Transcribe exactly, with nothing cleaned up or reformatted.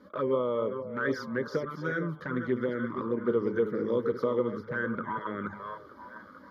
of a nice mix-up for them, kind of give them a little bit of a different look. It's all going to depend on